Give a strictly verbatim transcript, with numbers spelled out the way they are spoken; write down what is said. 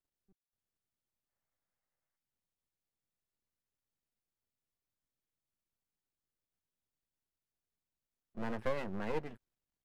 ما انا فاهم، ما هي دي